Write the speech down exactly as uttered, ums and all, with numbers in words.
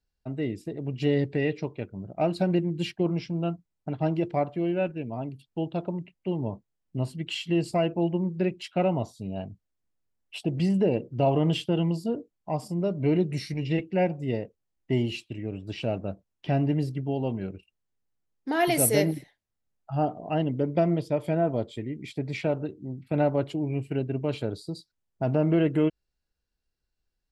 değilse e, bu C H P'ye çok yakındır. Abi sen benim dış görünüşümden hani hangi partiye oy verdiğimi, hangi futbol takımı tuttuğumu, nasıl bir kişiliğe sahip olduğumu direkt çıkaramazsın yani. İşte biz de davranışlarımızı aslında böyle düşünecekler diye değiştiriyoruz dışarıda. Kendimiz gibi olamıyoruz. Mesela ben Maalesef. ha aynı ben, ben mesela Fenerbahçeliyim. İşte dışarıda Fenerbahçe uzun süredir başarısız. Ha, ben böyle